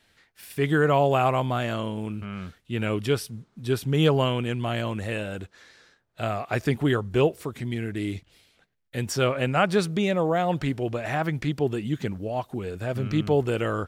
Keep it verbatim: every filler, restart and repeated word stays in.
figure it all out on my own, mm. you know, just just me alone in my own head. Uh, I think we are built for community. And so, and not just being around people, but having people that you can walk with, having mm. people that are